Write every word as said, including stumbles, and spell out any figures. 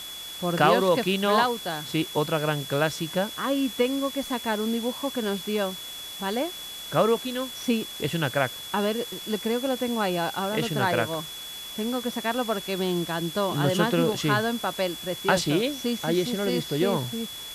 Por Kaoru Dios, Okino, qué flauta. Sí, otra gran clásica. Ay, tengo que sacar un dibujo que nos dio, ¿vale? ¿Kaoru Okino? Sí. Es una crack. A ver, creo que lo tengo ahí, ahora es lo traigo. Tengo que sacarlo porque me encantó. Nosotros, Además, dibujado sí. en papel, precioso. ¿Ah, sí? Sí, sí, Ay, ese sí, no lo he visto sí, yo. Sí, sí.